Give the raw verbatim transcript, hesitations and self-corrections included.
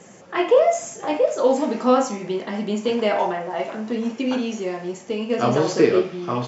I guess I guess also because we've been I've been staying there all my life I'm twenty three this year I've been staying here since I was a baby